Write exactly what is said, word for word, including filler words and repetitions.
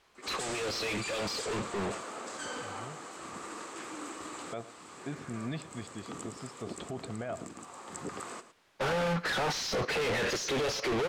Vor mir sehen ganz unten. Das ist nicht wichtig, das ist das Tote Meer. Ah, krass, okay. Hättest du das gewusst?